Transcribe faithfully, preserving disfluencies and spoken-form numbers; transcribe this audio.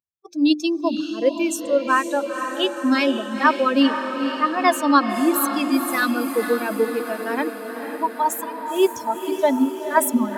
मिटिङको भारतीय स्टोरबाट एक माइल भन्दा बढी टाढासम्म बीस केजी चामलको बोरा बोकेका कारण म असाध्यै थकित र निराश भएँ।